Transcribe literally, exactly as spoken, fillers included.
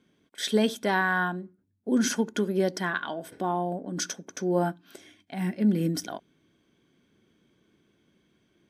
schlechter, unstrukturierter Aufbau und Struktur äh, im Lebenslauf.